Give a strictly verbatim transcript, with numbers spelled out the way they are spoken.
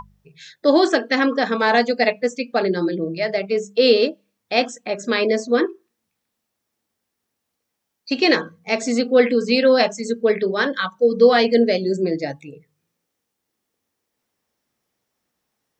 तो हो सकता है हम हमारा जो कैरेक्टरिस्टिक पॉलिनोमियल हो गया that is a x x minus one, ठीक है ना, x is equal to zero, x is equal to one, आपको दो आइगन वैल्यूज मिल जाती है।